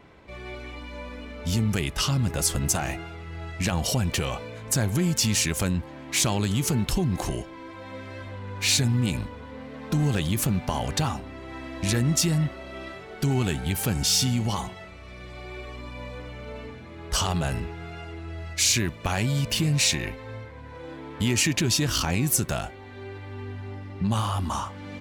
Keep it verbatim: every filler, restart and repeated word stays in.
因为他们的存在，让患者在危急时分少了一份痛苦，生命多了一份保障，人间多了一份希望。他们是白衣天使，也是这些孩子的妈妈。